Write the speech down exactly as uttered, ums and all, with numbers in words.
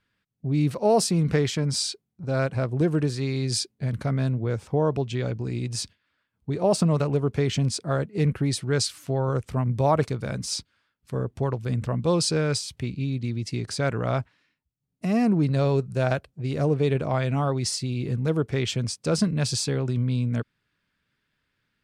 We've all seen patients that have liver disease and come in with horrible G I bleeds. We also know that liver patients are at increased risk for thrombotic events, for portal vein thrombosis, P E, D V T, et cetera. And we know that the elevated I N R we see in liver patients doesn't necessarily mean they're